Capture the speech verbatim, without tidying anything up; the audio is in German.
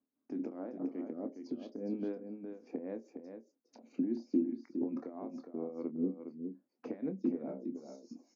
Die drei Aggregatzustände fest, flüssig und gasförmig kennen Sie bereits.